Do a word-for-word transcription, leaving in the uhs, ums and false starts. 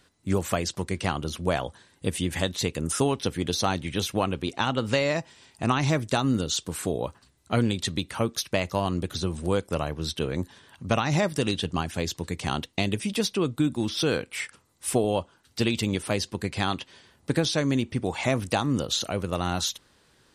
your Facebook account as well. If you've had second thoughts, if you decide you just want to be out of there, and I have done this before, only to be coaxed back on because of work that I was doing, but I have deleted my Facebook account. And if you just do a Google search for deleting your Facebook account, because so many people have done this over the last